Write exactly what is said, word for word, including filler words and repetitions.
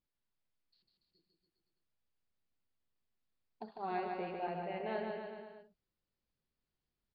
हाँ सही बात है ना।